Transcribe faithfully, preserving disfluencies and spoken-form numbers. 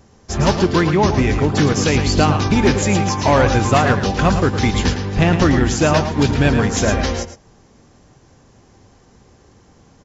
Help to bring your vehicle to a safe stop. Heated seats are a desirable comfort feature. Pamper yourself with memory settings.